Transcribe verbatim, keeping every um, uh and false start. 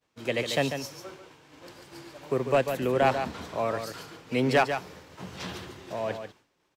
गैलेक्शन, कुर्बत, flora और Ninja और